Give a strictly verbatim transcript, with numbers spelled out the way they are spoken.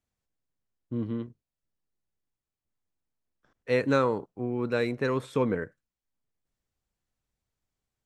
Uhum. É, não, o da Inter é o Sommer.